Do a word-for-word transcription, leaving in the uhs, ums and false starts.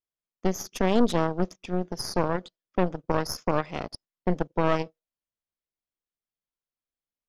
The stranger withdrew the sword from the boy's forehead, and the boy